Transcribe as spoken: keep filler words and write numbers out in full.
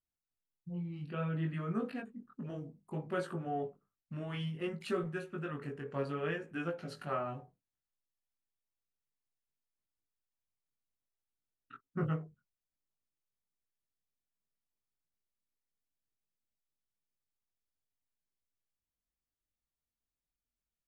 Y Gabriel, y vos no quedaste como, como, pues como muy en shock después de lo que te pasó de, de esa cascada.